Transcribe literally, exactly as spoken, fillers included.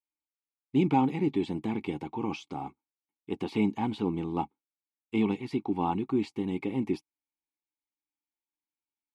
Niinpä on erityisen tärkeää korostaa, että Saint Anselmilla ei ole esikuvaa nykyisten eikä entisten